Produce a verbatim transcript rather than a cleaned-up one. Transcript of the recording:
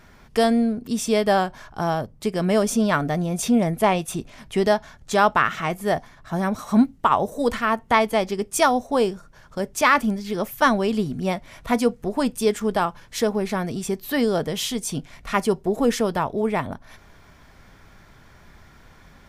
跟一些的呃这个没有信仰的年轻人在一起，觉得只要把孩子好像很保护他，待在这个教会和家庭的这个范围里面，他就不会接触到社会上的一些罪恶的事情，他就不会受到污染了。